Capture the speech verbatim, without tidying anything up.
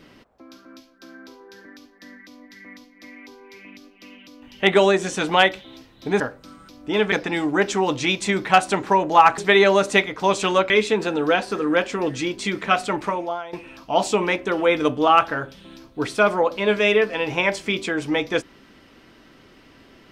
Hey goalies, this is Mike. And this is the innovative the new Ritual G two Custom Pro block. This video, let's take a closer look. And the rest of the Ritual G two Custom Pro line also make their way to the blocker, where several innovative and enhanced features make this